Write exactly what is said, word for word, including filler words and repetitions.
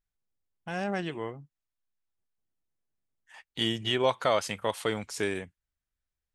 É, vai de boa. E de local, assim, qual foi um que você.